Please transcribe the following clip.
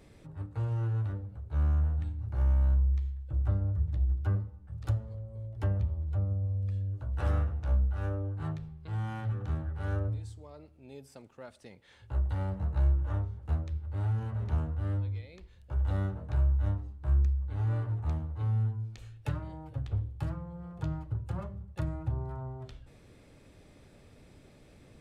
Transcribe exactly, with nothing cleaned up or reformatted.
This one needs some crafting. Again.